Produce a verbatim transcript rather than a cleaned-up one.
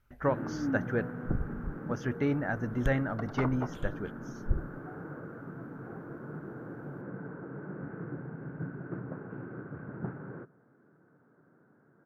Etrog's statuette was retained as the design of the Jenny statuettes.